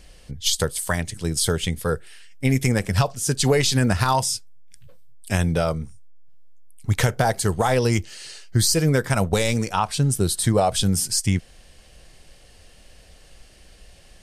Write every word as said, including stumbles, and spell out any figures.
And she starts frantically searching for anything that can help the situation in the house. And um, we cut back to Riley, who's sitting there kind of weighing the options, those two options Steve